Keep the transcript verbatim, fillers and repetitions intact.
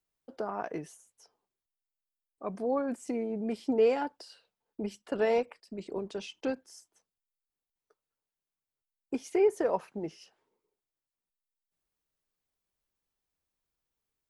da ist, obwohl sie mich nährt, mich trägt, mich unterstützt. Ich sehe sie oft nicht.